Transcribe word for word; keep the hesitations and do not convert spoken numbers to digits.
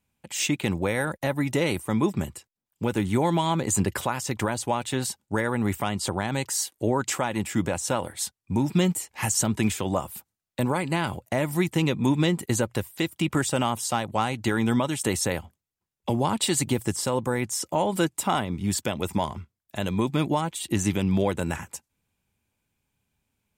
she can wear every day from Movement. Whether your mom is into classic dress watches, rare and refined ceramics, or tried and true bestsellers, Movement has something she'll love. And right now, everything at Movement is up to fifty percent off site-wide during their Mother's Day sale. A watch is a gift that celebrates all the time you spent with Mom. And a Movement watch is even more than that.